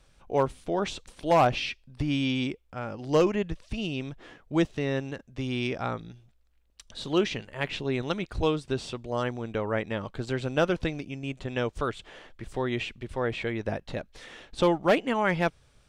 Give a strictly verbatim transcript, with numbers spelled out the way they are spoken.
or force flush the uh, loaded theme within the um, solution. Actually, and let me close this Sublime window right now, because there's another thing that you need to know first before you sh before I show you that tip. So right now I have